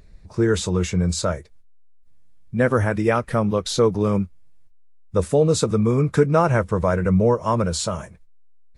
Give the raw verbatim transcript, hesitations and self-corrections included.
Clear solution in sight. Never had the outcome looked so gloom. The fullness of the moon could not have provided a more ominous sign.